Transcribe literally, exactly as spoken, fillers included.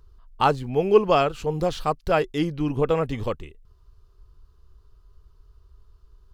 আজ মঙ্গলবার সন্ধ্যা সাতটায় এই দুর্ঘটনাটি ঘটে।